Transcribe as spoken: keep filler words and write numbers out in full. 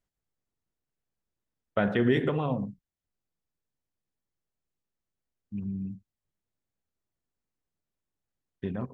Bà chưa biết đúng không? Ừ. Thì nó